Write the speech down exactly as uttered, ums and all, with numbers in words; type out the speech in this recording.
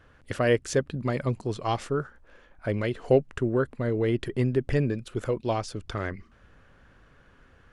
If I accepted my uncle's offer, I might hope to work my way to independence without loss of time.